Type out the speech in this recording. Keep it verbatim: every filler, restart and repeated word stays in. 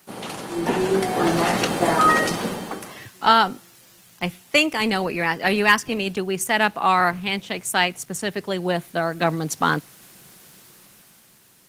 Um, I think I know what you're asking. Are you asking me, do we set up our handshake site specifically with our government sponsor?